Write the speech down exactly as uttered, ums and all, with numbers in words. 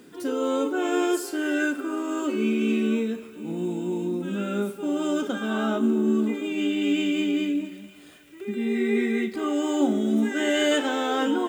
te me secourir ou me faudra mourir. Plutôt on verra l'eau